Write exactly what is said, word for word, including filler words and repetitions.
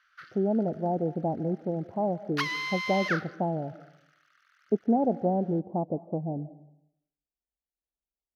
preeminent writers about nature and policy, has dived into fire. It's not a brand new topic for him.